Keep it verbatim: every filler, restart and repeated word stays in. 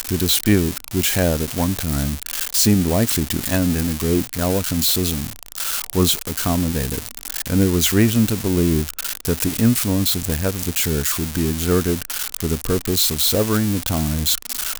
The dispute, which had at one time seemed likely to end in a great Gallican schism, was accommodated, and there was reason to believe that the influence of the head of the church would be exerted for the purpose of severing the ties